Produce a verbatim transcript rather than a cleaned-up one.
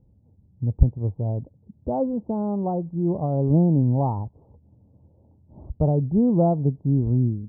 And the principal said, "Doesn't sound like you are learning lots, but I do love that you read."